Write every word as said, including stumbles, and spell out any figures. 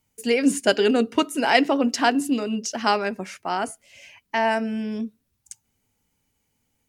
Lebens da drin und putzen einfach und tanzen und haben einfach Spaß. Ähm,